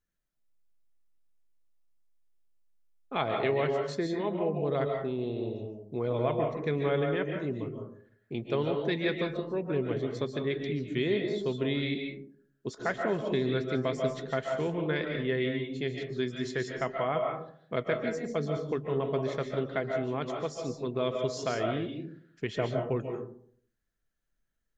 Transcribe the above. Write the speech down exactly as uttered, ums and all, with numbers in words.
Ah, eu acho que seria uma boa morar com, com ela lá, porque querendo ou não, ela é minha prima. Então não teria tanto problema. A gente só teria que ver sobre os cachorros, porque nós tem bastante cachorro, né? E aí tinha risco deles deixar escapar. Eu até pensei em fazer uns portão lá para deixar trancadinho lá, tipo assim, quando ela for sair, fechava um portão.